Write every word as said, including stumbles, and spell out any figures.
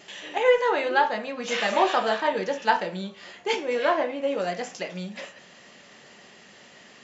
every time when you laugh at me which is like most of the time you will just laugh at me then when you laugh at me then you will like just slap me